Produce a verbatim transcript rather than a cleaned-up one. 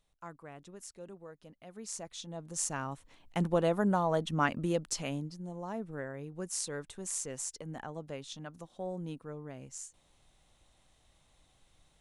Our graduates go to work in every section of the South, and whatever knowledge might be obtained in the library would serve to assist in the elevation of the whole Negro race.